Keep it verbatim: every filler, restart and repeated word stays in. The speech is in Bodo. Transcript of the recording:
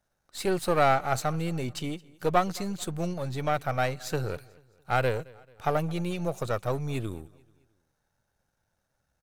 सिलचरआ आसामनि नैथि गोबांसिन सुबुं अनजिमा थानाय सोहोर आरो फालांगिनि मख'जाथाव मिरु।